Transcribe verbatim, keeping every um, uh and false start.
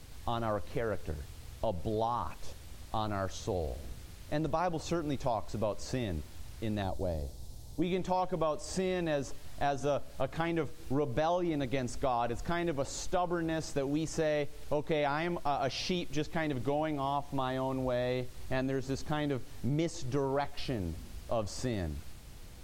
on our character, a blot on our soul. And the Bible certainly talks about sin in that way. We can talk about sin as, as a, a kind of rebellion against God. It's kind of a stubbornness that we say, okay, I'm a, a sheep just kind of going off my own way, and there's this kind of misdirection of sin.